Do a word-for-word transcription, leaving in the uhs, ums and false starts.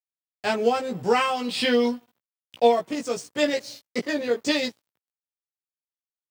and one brown shoe or a piece of spinach in your teeth,